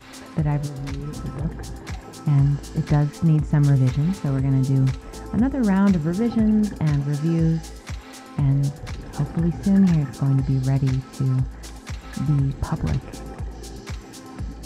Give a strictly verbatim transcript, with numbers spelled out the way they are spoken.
that I've reviewed the book, and it does need some revision, so we're going to do another round of revisions and reviews, and hopefully soon here it's going to be ready to be public.